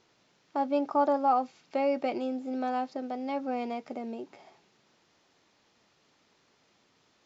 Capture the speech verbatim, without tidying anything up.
I've been called a lot of very bad names in my lifetime, but never an academic.